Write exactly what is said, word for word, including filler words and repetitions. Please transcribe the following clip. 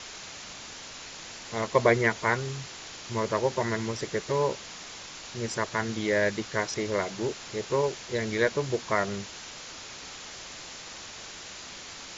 uh, kebanyakan menurut aku pemain musik itu misalkan dia dikasih lagu itu yang dilihat tuh bukan